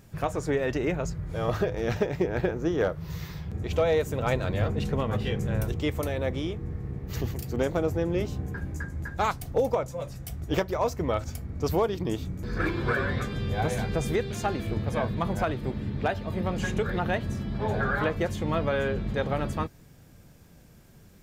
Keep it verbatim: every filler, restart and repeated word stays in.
Krass, dass du hier L T E hast. Ja, ja, ja, sicher. Ich steuere jetzt den Rhein an, ja? Ich kümmere mich. Okay. Ja, ja. Ich gehe von der Energie, so nennt man das nämlich. Ah, oh Gott, ich habe die ausgemacht. Das wollte ich nicht. Ja, das, ja. das wird ein Sully-Flug. Pass auf, mach einen ja. Sully-Flug. Gleich auf jeden Fall ein Stück nach rechts. Vielleicht jetzt schon mal, weil der dreihundertzwanzig...